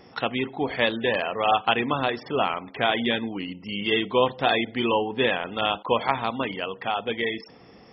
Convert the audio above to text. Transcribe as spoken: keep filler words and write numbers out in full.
khabiir ku xeel dheer arrimaha islaamka ayaan weydiiyay goorta ay bilowdeen kooxaha mayalka adag